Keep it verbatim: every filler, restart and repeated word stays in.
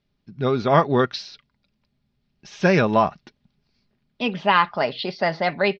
those artworks say a lot. Exactly. She says every